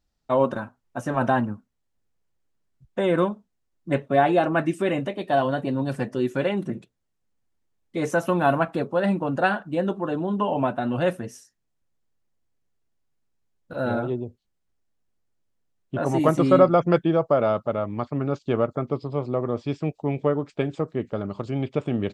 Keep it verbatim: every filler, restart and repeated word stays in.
la otra, hace más daño. Pero después hay armas diferentes que cada una tiene un efecto diferente. Que esas son armas que puedes encontrar yendo por el mundo o matando jefes. Ya, ya, Ah, ya. ¿Y como así, cuántas horas le sí. has metido para, para más o menos llevar tantos esos logros? Sí, es un, un juego extenso que, que a lo mejor sí necesitas invertir